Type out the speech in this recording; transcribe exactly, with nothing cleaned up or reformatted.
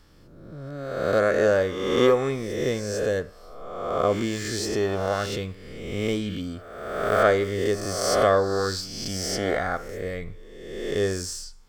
Uh, like, the only things that I'll be interested in watching, maybe, if I even get the Star Wars D C app thing, is